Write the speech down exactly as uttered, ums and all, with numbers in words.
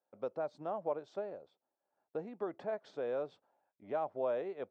But that's not what it says. The Hebrew text says, Yahweh,